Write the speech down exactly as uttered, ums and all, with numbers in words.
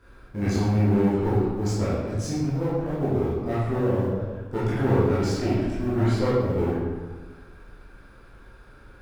and his only way of hope was that it seemed more probable, after all, that the girl had escaped through her stepmother.